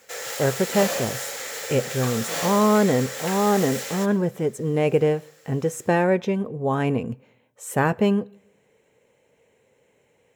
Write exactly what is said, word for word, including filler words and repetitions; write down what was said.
or protect us. It drones on and on and on with its negative and disparaging whining, sapping